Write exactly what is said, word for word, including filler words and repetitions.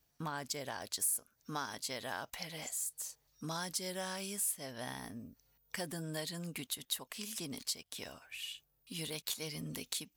Maceracısın, macera perest, macerayı seven kadınların gücü çok ilgini çekiyor. Yüreklerindeki